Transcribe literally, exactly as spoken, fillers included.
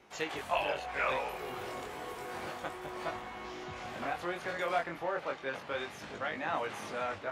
Take it. Oh, no. And that's where it's going to go back and forth like this, but it's right now it's uh,